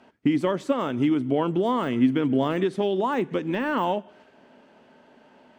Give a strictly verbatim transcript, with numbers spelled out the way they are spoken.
He's our son. He was born blind. He's been blind his whole life. But now,